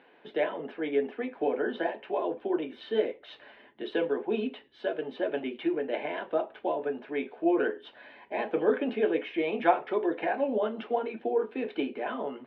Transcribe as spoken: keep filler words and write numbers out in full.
Down three and three quarters at twelve forty-six. December wheat, seven seventy-two and a half, up twelve and three quarters. At the Mercantile Exchange, October cattle one twenty-four fifty, down